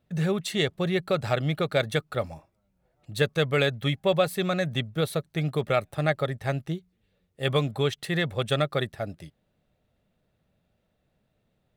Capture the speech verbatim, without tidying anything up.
ଇଦ୍ ହେଉଛି ଏପରି ଏକ ଧାର୍ମିକ କାର୍ଯ୍ୟକ୍ରମ, ଯେତେବେଳେ ଦ୍ୱୀପବାସୀମାନେ ଦିବ୍ୟଶକ୍ତିଙ୍କୁ ପ୍ରାର୍ଥନା କରିଥାନ୍ତି ଏବଂ ଗୋଷ୍ଠୀରେ ଭୋଜନ କରିଥାନ୍ତି ।